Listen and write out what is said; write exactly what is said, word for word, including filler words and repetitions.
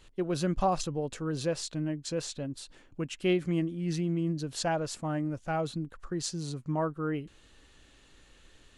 It was impossible to resist an existence which gave me an easy means of satisfying the thousand caprices of Marguerite.